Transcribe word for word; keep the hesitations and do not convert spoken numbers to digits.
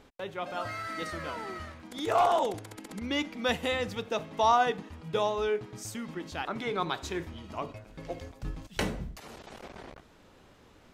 Did I drop out? Yes or no? Yo! Mick Mahans with the five dollar super chat. I'm getting on my chair for you, dog. Oh.